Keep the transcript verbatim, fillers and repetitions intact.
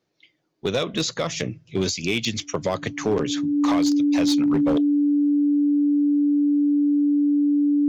Without discussion, it was the agents provocateurs who caused the peasant revolt.